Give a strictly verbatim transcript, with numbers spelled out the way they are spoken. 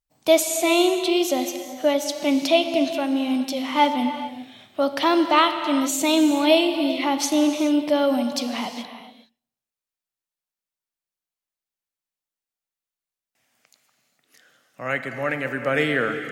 This same Jesus who has been taken from you into heaven will come back in the same way you have seen him go into heaven. All right, good morning, everybody, or